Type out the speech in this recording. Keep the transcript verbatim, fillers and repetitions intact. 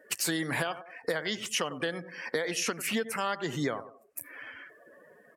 zu ihm, Herr, er riecht schon, denn er ist schon vier Tage hier.